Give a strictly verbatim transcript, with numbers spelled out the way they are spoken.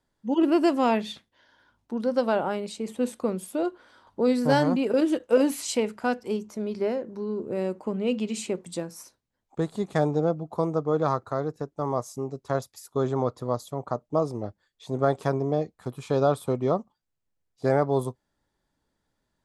Burada da var. Burada da var aynı şey söz konusu. O Hı yüzden hı. bir öz öz şefkat eğitimiyle bu e, konuya giriş yapacağız. Peki kendime bu konuda böyle hakaret etmem aslında ters psikoloji motivasyon katmaz mı? Şimdi ben kendime kötü şeyler söylüyorum. Yeme bozukluğu